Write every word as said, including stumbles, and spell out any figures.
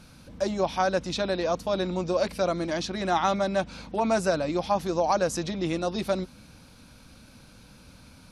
أي حالة شلل أطفال منذ أكثر من عشرين عاما، وما زال يحافظ على سجله نظيفا.